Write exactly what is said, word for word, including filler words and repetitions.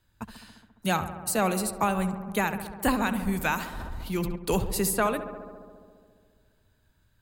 Ja se oli siis aivan järkyttävän hyvä juttu. Siis se oli